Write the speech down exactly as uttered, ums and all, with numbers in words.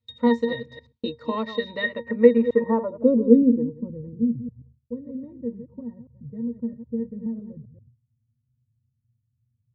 precedent. He cautioned that the committee should have a good reason for the release. When they made the request, Democrats said they had a legit